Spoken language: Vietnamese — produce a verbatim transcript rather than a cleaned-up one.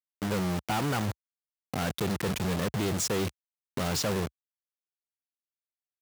gần tám năm uh, trên kênh truyền hình ép bê en xê, và sau